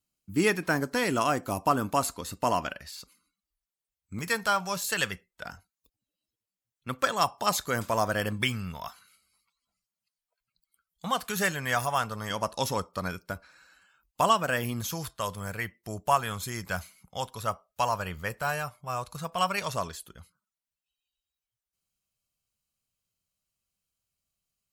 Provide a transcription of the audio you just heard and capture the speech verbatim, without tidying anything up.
Vietetäänkö teillä aikaa paljon paskoissa palavereissa? Miten tämä voisi selvittää? No pelaa paskojen palavereiden bingoa. Omat kyselyni ja havaintoni ovat osoittaneet, että palavereihin suhtautuminen riippuu paljon siitä, ootko sä palaverin vetäjä vai ootko sä palaverin osallistuja.